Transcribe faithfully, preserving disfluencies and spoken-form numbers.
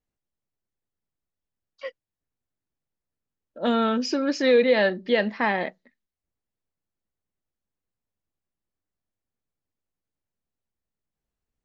嗯，是不是有点变态？